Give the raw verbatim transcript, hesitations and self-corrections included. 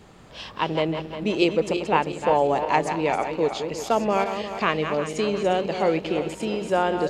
and then be able to plan forward as we are approaching the summer, carnival season, the hurricane season, the